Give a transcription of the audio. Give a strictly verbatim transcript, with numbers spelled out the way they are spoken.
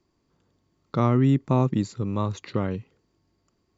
Curry Puff IS A must Try